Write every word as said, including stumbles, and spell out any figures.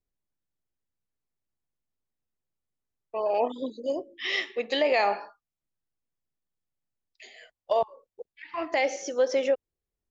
Oh, muito legal. Ó, o que acontece se você jogar?